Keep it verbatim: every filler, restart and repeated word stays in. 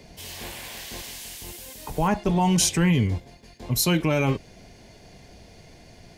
Quite the long stream. I'm so glad I